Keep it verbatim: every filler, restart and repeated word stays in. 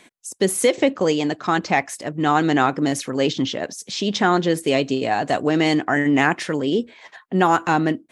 Specifically in the context of non-monogamous relationships, she challenges the idea that women are naturally not um,